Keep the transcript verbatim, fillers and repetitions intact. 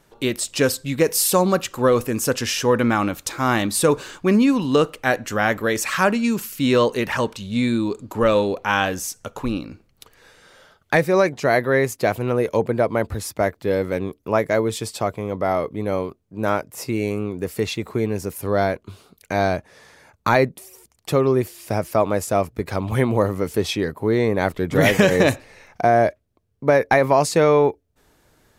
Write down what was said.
It's just, you get so much growth in such a short amount of time. So when you look at Drag Race, how do you feel it helped you grow as a queen? I feel like Drag Race definitely opened up my perspective. And like I was just talking about, you know, not seeing the fishy queen as a threat. Uh, I f- totally f- have felt myself become way more of a fishier queen after Drag Race. uh, but I've also...